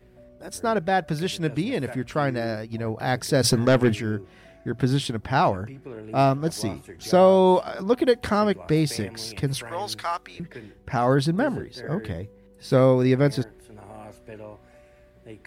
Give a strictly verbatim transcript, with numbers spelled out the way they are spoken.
That's not a bad position to be in if you're trying to, you know, access and leverage your your position of power. Um, let's see. So, uh, looking at comic basics, can Skrulls copy powers and memories? Okay. So the events of